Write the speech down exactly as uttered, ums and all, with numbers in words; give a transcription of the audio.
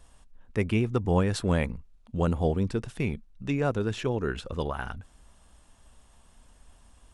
They gave the boy a swing, one holding to the feet, the other the shoulders of the lad.